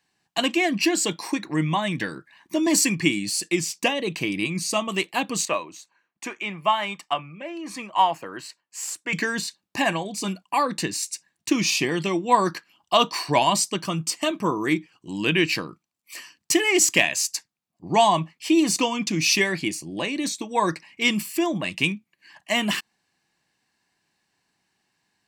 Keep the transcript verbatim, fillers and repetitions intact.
And again, just a quick reminder, The Missing Piece is dedicating some of the episodes to invite amazing authors, speakers, panels, and artists to share their work across the contemporary literature. Today's guest, Rom, he is going to share his latest work in filmmaking and